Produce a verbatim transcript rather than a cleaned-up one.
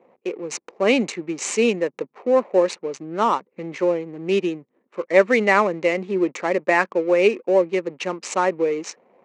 It was plain to be seen that the poor horse was not enjoying the meeting, for every now and then he would try to back away or give a jump sideways.